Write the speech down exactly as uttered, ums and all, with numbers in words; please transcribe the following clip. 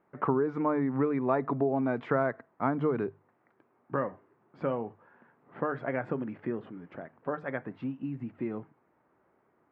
charisma, really likable on that track. I enjoyed it. Bro, so first I got so many feels from the track. First I got the G-Eazy feel.